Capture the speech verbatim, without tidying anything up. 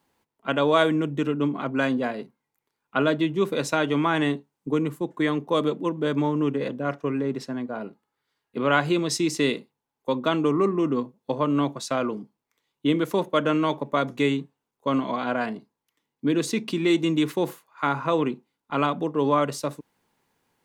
aɗa wawi noddire ɗum Ablaye Ndiaye. Alaji Diouf e Sadio Mané goni fukkuyankoɓe ɓurɓe mawnude e dartol leydi Sénégal. Ibrahima Cissé ko ganɗo lolluɗo o honno ko Saloum. Yimɓe fof padanno ko Pape Gueye kono o arani. Miɗo sikki leydi ndi fof ha hawri ala ɓurɗo wawde safu